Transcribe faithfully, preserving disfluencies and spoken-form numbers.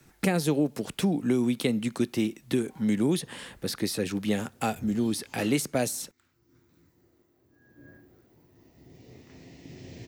quinze euros pour tout le week-end du côté de Mulhouse, parce que ça joue bien à Mulhouse, à l'espace